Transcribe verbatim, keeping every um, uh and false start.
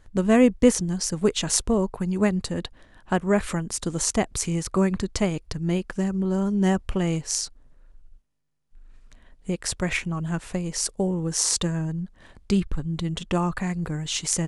The very business of which I spoke when you entered had reference to the steps he is going to take to make them learn their place." The expression on her face, always stern, deepened into dark anger as she said